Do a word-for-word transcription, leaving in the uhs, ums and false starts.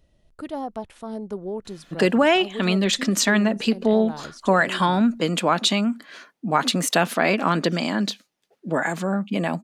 Could I but find the waters a good way? I mean, there's concern that people who are at home binge watching, watching stuff, right, on demand, wherever, you know,